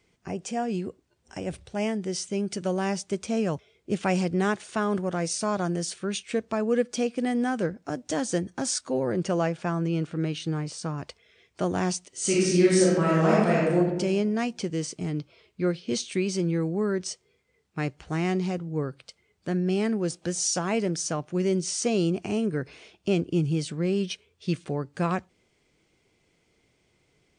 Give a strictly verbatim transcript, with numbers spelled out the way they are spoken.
I tell you, I have planned this thing to the last detail. If I had not found what I sought on this first trip, I would have taken another, a dozen, a score, until I found the information I sought. The last six years of my life I have worked day and night to this end. Your histories and your words. My plan had worked. The man was beside himself with insane anger, and in his rage he forgot